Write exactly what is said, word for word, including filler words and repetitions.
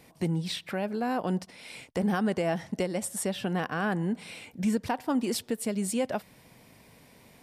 The Niche Traveler. Und der Name, der, der lässt es ja schon erahnen. Diese Plattform, die ist spezialisiert auf